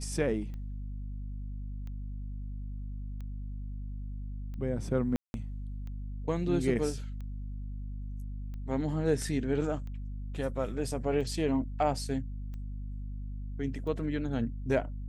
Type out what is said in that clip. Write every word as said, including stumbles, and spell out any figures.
seis. Voy a hacer mi... ¿Cuándo desapareció? Vamos a decir, ¿verdad? Que desaparecieron hace veinticuatro millones de años. De,